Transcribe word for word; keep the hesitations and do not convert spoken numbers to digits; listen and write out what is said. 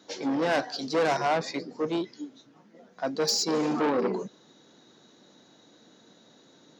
imyaka igera hafi kuri adasimburwa